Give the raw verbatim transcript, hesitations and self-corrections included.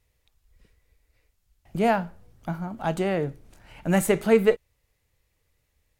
Yeah, uh-huh, I do. And they say, play the